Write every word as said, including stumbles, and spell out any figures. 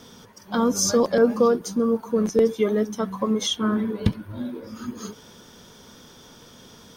Ansel Elgort n'umukunzi we Violetta Komyshan.